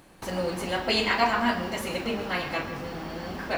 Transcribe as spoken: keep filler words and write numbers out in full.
สนุนศิลปินอ่ะก็ทำให้เหมือนแต่ศิลปินมาอย่างกับแบบ